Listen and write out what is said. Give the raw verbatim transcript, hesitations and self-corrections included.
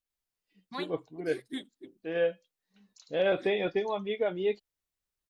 Que loucura. É, é eu tenho, eu tenho uma amiga minha